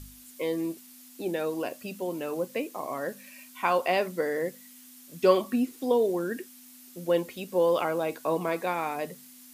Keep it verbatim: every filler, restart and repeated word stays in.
and, you know, let people know what they are. However, don't be floored when people are like, oh my God,